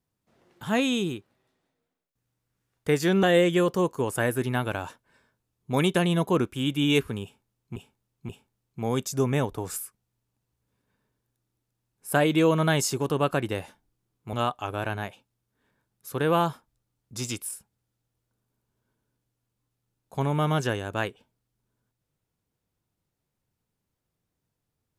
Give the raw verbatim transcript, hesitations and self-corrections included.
はい。手順な営業トークをさえずりながら、モニタに残る ピーディーエフ に、に、に、もう一度目を通す。裁量のない仕事ばかりで、物が上がらない。それは、事実。このままじゃやばい。